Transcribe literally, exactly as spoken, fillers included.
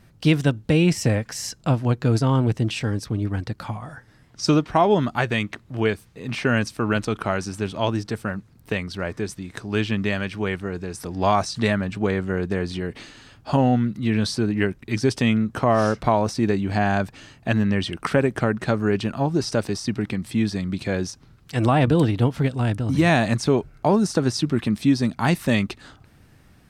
give the basics of what goes on with insurance when you rent a car. So the problem, I think, with insurance for rental cars is there's all these different things, right? There's the collision damage waiver, there's the loss damage waiver, there's your home, you know, so your existing car policy that you have, and then there's your credit card coverage, and all this stuff is super confusing because... And liability, don't forget liability. Yeah, and so all this stuff is super confusing. I think